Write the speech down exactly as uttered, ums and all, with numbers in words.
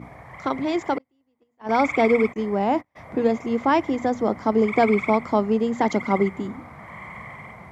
Complaints committee meetings are now scheduled weekly where, previously, five cases were accumulated before convening such a committee.